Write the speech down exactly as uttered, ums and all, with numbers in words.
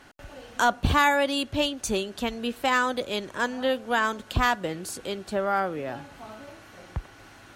A parody painting can be found in underground cabins in Terraria.